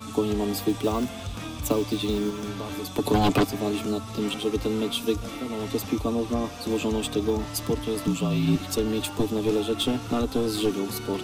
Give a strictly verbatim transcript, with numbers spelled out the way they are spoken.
Spokojnie mamy swój plan. Cały tydzień bardzo spokojnie pracowaliśmy nad tym, żeby ten mecz wygrać. No, to jest piłka nożna, złożoność tego sportu jest duża i chcemy mieć wpływ na wiele rzeczy, no ale to jest żywioł sport.